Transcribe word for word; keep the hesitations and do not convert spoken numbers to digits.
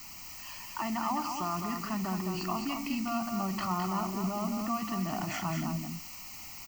Eine Aussage kann dadurch objektiver, neutraler oder bedeutender erscheinen.